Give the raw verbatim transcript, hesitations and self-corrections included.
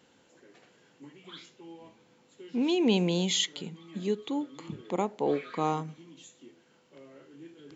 мимимишки ютуб про паука